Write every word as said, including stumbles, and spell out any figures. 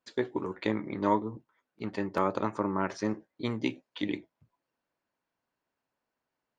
Se especuló que Minogue intentaba transformarse en Indie Killing.